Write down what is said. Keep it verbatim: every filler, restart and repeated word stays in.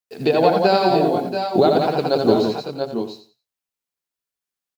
بيئه واحده واعمل حتى منها فلوس